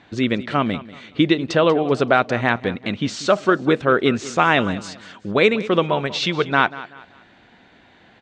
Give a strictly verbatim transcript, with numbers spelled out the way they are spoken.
was even coming. He didn't tell her what was about to happen, and he suffered with her in silence, waiting for the moment she would not